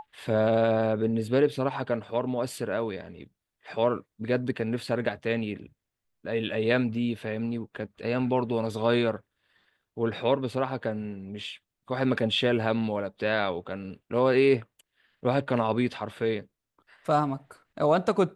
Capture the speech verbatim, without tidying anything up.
فبالنسبة لي بصراحة كان حوار مؤثر قوي يعني. الحوار بجد كان نفسي ارجع تاني ل- الايام دي فاهمني، وكانت ايام برضو وانا صغير. والحوار بصراحة كان مش واحد ما كان شايل هم ولا بتاع، وكان اللي هو ايه، الواحد كان عبيط حرفيا. فاهمك. هو انت كنت